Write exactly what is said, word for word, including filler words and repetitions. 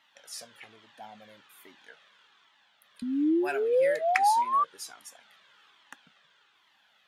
some kind of a dominant figure. Why don't we hear it just so you know what this sounds like?